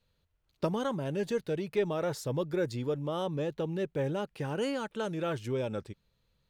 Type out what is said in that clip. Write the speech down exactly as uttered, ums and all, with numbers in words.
તમારા મેનેજર તરીકે મારા સમગ્ર જીવનમાં મેં તમને પહેલાં ક્યારેય આટલા નિરાશ જોયા નથી.